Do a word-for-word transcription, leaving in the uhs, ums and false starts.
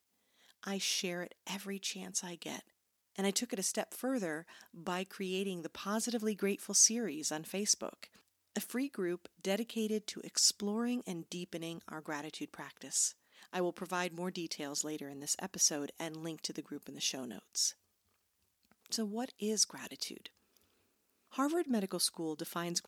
I share it every chance I get. And I took it a step further by creating the Positively Grateful series on Facebook, a free group dedicated to exploring and deepening our gratitude practice. I will provide more details later in this episode and link to the group in the show notes. So what is gratitude? Harvard Medical School defines